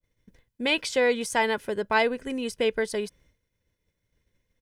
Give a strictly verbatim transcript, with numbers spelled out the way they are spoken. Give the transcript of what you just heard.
Make sure you sign up for the bi-weekly newspaper so you